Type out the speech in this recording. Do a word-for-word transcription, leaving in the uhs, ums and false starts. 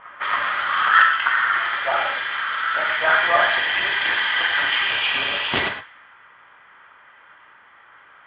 That's why I